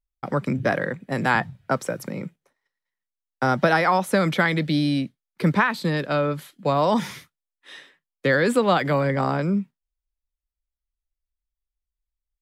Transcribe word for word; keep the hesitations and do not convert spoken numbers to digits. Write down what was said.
not working better. And that upsets me. Uh, but I also am trying to be compassionate of, well, there is a lot going on.